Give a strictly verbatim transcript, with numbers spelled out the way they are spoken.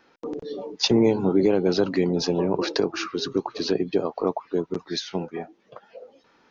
Kimwe mu bigaragaza rwiyemezamirimo ufite ubushobozi bwo kugeza ibyo akora ku rwego rwisumbuyeho